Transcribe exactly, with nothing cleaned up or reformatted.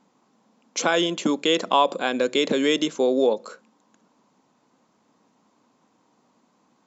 Trying to get up and get ready for work.